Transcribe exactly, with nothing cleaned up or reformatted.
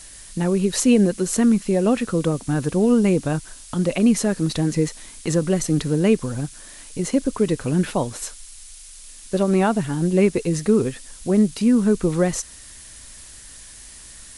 Now we have seen that the semi-theological dogma that all labour, under any circumstances, is a blessing to the labourer, is hypocritical and false. But on the other hand, labour is good when due hope of rest